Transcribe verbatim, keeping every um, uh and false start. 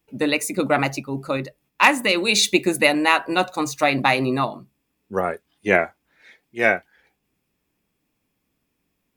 the lexicogrammatical code as they wish because they're not, not constrained by any norm. Right. Yeah. Yeah.